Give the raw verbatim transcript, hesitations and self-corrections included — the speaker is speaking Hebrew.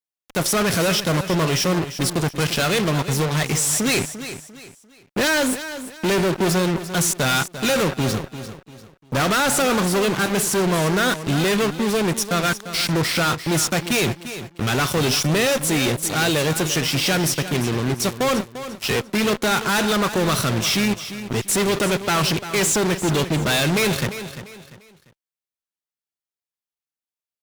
תפסה מחדש את המקום הראשון בזכות הפרש שערים במחזור ה-עשרים. ואז לברקוזן עשתה לברקוזן. ב-ארבעה עשר המחזורים עד לסיום העונה, לברקוזן ניצחה רק שלושה משחקים. במהלך חודש מרץ היא יצאה לרצף של שישה משחקים ללא ניצחון, שהפיל אותה עד למקום החמישי, והציב אותה בפער של עשר נקודות מביירן מינכן.